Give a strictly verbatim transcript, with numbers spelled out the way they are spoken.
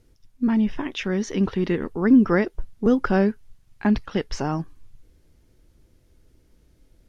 Manufacturers included Ring Grip, Wilko, and Clipsal.